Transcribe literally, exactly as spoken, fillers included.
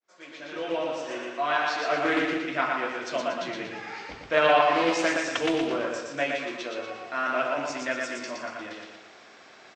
In all honesty, I actually, I really couldn't be happier for Tom and Julie. They are, in all senses of all words, made for each other, and I've honestly never seen Tom happier.